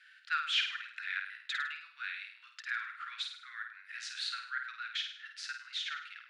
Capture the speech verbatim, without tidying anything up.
Tom shorted that, and turning away, looked out across the garden as if some recollection had suddenly struck him.